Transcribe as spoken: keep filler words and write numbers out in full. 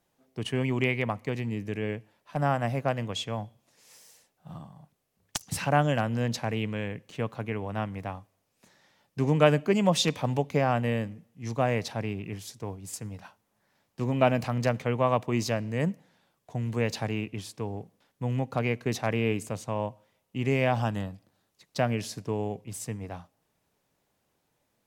또 조용히 우리에게 맡겨진 일들을 하나하나 해가는 것이요 어, 사랑을 나누는 자리임을 기억하기를 원합니다. 누군가는 끊임없이 반복해야 하는 육아의 자리일 수도 있습니다. 누군가는 당장 결과가 보이지 않는 공부의 자리일 수도, 묵묵하게 그 자리에 있어서 일해야 하는 직장일 수도 있습니다.